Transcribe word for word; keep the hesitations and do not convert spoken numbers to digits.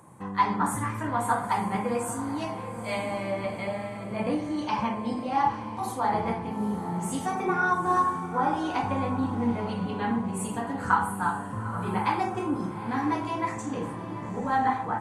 المسرح في الوسط المدرسي لديه أهمية قصوى لدى التلميذ بصفة عامة وللتلاميذ من ذوي الهمم بصفة خاصة، بما أن التلميذ مهما كان اختلافه هو محور